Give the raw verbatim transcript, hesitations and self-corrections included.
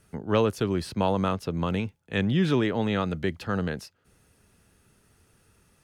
relatively small amounts of money, and usually only on the big tournaments.